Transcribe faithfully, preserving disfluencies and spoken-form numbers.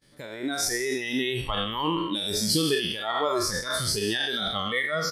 Cadena C N N Español, la decisión de Nicaragua de sacar su señal de las tableras